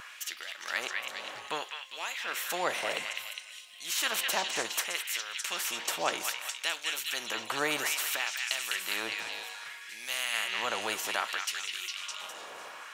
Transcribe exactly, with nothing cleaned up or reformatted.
Instagram, right? But why her forehead? You should have tapped her tits or her pussy twice. That would have been the greatest fap ever, dude. Man, what a wasted opportunity.